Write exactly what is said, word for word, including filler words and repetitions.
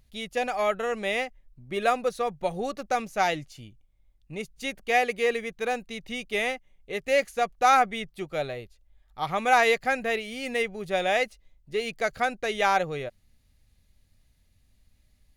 Kitchen ऑर्डरमे विलम्बसँ बहुत तमसायल छी। निश्चित कयल गेल वितरण तिथिकेँ एतेक सप्ताह बीत चुकल अछि, आ हमरा एखन धरि ई नहि बूझल अछि जे ई कखन तैयार होयत।